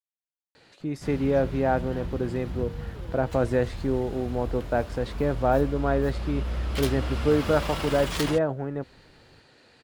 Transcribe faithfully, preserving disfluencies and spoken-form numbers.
que seria viável, né? Por exemplo, para fazer, acho que o, o mototáxi acho que é válido, mas acho que, por exemplo, para ir para a faculdade seria ruim, né?